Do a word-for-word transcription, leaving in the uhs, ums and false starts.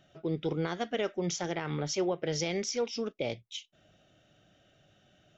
contornada per a consagrar amb la seua presència el sorteig.